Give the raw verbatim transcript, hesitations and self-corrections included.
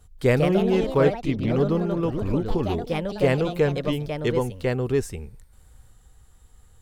ক্যানোয়িংয়ের কয়েকটি বিনোদনমূলক রূপ হল ক্যানো ক্যাম্পিং এবং ক্যানো রেসিং।